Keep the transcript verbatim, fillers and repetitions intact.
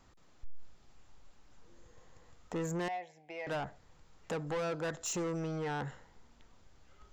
ты знаешь сбера тобой огорчил меня